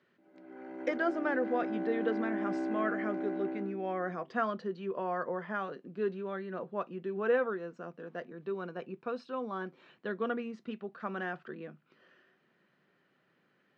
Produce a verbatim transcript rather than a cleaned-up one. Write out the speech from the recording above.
It doesn't matter what you do, it doesn't matter how smart or how good looking you are, or how talented you are, or how good you are, you know, what you do, whatever it is out there that you're doing and that you posted online, there are going to be these people coming after you.